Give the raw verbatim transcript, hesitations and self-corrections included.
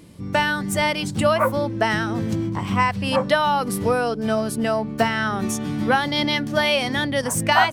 Bounce at each joyful bound. A happy dog's world knows no bounds. Running and playing under the sky